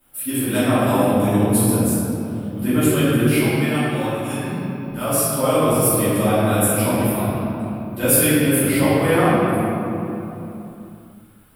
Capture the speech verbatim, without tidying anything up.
viel, viel länger brauchen, um Dinge umzusetzen. Und dementsprechend wird schon mehr All-in das teurere System sein als ein Shopify. Deswegen hier für Shopware